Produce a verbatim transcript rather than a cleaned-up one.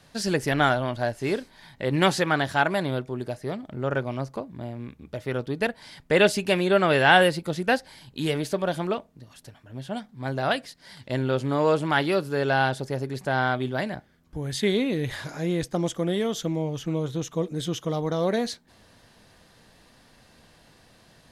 seleccionadas, vamos a decir. Eh, no sé manejarme a nivel publicación, lo reconozco, me, prefiero Twitter, pero sí que miro novedades y cositas, y he visto, por ejemplo, digo, este nombre me suena, Malda Bikes, en los nuevos maillots de la Sociedad Ciclista Bilbaína. Pues sí, ahí estamos con ellos, somos uno de sus, de sus colaboradores.